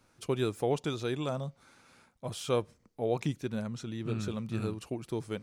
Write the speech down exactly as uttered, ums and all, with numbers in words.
Jeg tror, de havde forestillet sig et eller andet, og så overgik det nærmest alligevel, mm. selvom de mm. havde utrolig store forventninger.